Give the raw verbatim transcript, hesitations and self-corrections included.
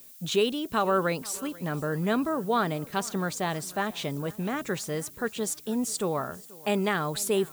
J D Power ranks Sleep Number number one in customer satisfaction with mattresses purchased in-store. And now save